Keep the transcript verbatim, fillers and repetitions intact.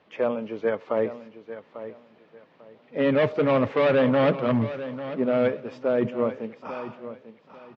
challenges our faith. And often on a Friday night, I'm, you know, at the stage where I think, oh,